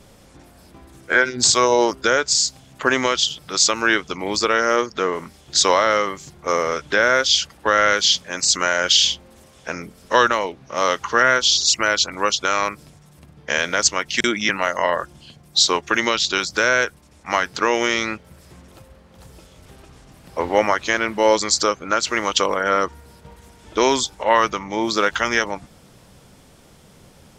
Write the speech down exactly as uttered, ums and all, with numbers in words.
And so that's pretty much the summary of the moves that I have. The so I have uh, dash, crash, and smash, and or no, uh, crash, smash, and rush down, and that's my Q, E, and my R. So pretty much there's that, my throwing of all my cannonballs and stuff, and that's pretty much all I have. Those are the moves that I currently have on